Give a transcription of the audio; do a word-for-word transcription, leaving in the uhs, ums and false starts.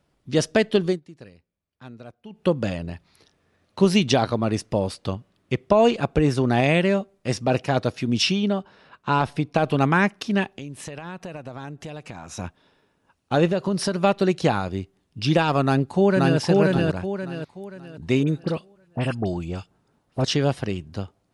Vi aspetto il ventitré, andrà tutto bene. Così Giacomo ha risposto e poi ha preso un aereo, è sbarcato a Fiumicino, ha affittato una macchina e in serata era davanti alla casa. Aveva conservato le chiavi, giravano ancora nella serratura. Dentro era buio, faceva freddo.